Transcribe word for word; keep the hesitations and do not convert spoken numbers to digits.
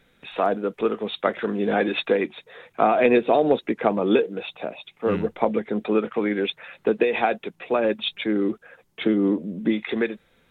side of the political spectrum in the United States. Uh, and it's almost become a litmus test for mm. Republican political leaders that they had to pledge to to be committed